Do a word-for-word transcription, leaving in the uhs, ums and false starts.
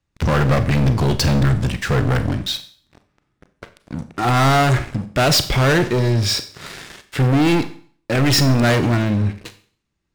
part about being the goaltender of the Detroit Red Wings? Uh, the best part is, for me, every single night when